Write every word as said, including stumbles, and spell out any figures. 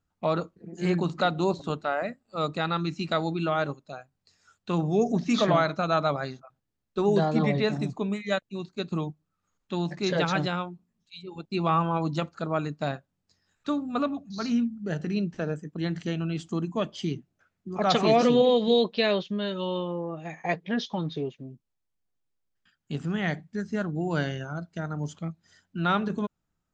और एक उसका दोस्त होता है, अ, क्या नाम इसी का, वो भी लॉयर होता है। तो वो उसी का अच्छा। लॉयर था, दादा भाई का। तो वो उसकी दादा भाई का, डिटेल्स हाँ। इसको मिल जाती है उसके थ्रू। तो उसके अच्छा जहां अच्छा। जहां चीजें होती है वहां वहां वो जब्त करवा लेता है। तो मतलब बड़ी ही बेहतरीन तरह से प्रेजेंट किया इन्होंने स्टोरी को, अच्छी है, वो अच्छा, काफी और अच्छी वो है। वो क्या उसमें वो एक्ट्रेस कौन सी है उसमें? इसमें एक्ट्रेस यार वो है यार, क्या नाम उसका, नाम देखो,